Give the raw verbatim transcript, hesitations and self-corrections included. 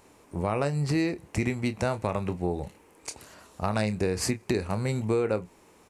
வளைஞ்சு திரும்பி தான் பறந்து போகும். ஆனால் இந்த சிட்டு ஹம்மிங் பேர்டை